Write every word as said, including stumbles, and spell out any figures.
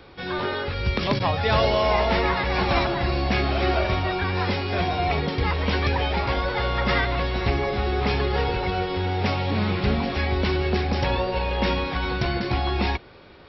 要跑掉哦！